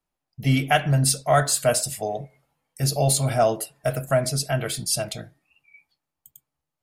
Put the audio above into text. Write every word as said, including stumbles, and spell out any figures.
The Edmonds Arts Festival is also held at the Francis Anderson Centre.